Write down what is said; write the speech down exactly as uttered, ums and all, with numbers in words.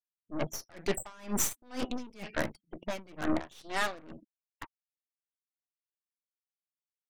Myths are defined slightly different depending on nationality.